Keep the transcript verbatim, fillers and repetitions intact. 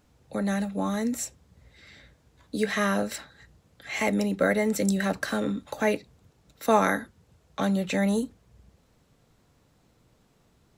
or Nine of Wands. You have had many burdens and you have come quite far on your journey.